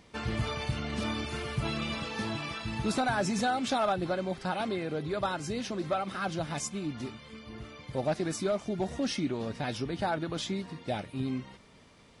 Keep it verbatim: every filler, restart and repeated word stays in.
دوستان عزیزم، شنوندگان محترم رادیو ورزش، امیدوارم هر جا هستید اوقات بسیار خوب و خوشی رو تجربه کرده باشید در این